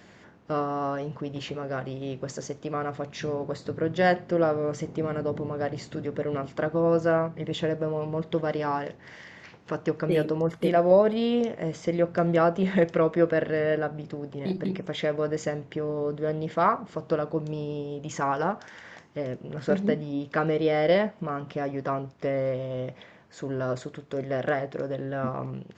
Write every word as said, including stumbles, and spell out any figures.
uh, in cui dici magari questa settimana faccio questo progetto, la settimana dopo magari studio per un'altra cosa, mi piacerebbe mo- molto variare. Infatti ho cambiato Sì, molti sì. lavori e se li ho cambiati è proprio per eh, l'abitudine, Mm, perché mm, facevo ad esempio due anni fa, ho fatto la commis di sala, eh, una sorta mhm. di cameriere, ma anche aiutante sul- su tutto il retro del, um,